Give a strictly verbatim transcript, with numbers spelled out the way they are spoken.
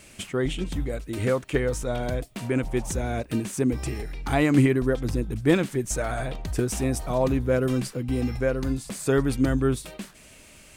administrations. You got the healthcare side, benefit side, and the cemetery. I am here to represent the benefit side to assist all the veterans, again, the veterans, service members,